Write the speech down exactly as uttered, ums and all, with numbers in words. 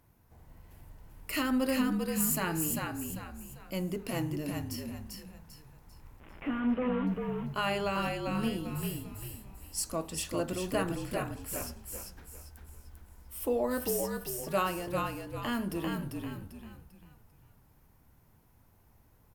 Cameron, Cameron Sammy, Sammy, Independent. Independent. Campbell, Isla, Isla Meath, Scottish, Scottish Liberal Democrats. Democrats. Forbes, Forbes, Ryan, Ryan Andrew. Andrew.